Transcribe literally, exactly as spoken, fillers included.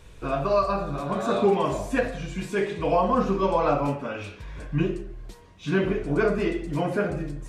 Attends, attends, avant que ça commence, certes je suis sec, normalement je devrais avoir l'avantage. Mais j'ai l'impression, regardez, ils vont faire des,